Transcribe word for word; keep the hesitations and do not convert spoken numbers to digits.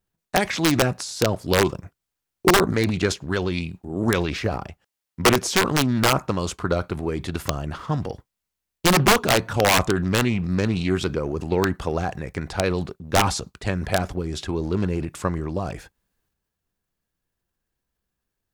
Actually, that's self-loathing. Or maybe just really, really shy. But it's certainly not the most productive way to define humble. In a book I co-authored many, many years ago with Lori Palatnik entitled Gossip, ten Pathways to Eliminate It from Your Life,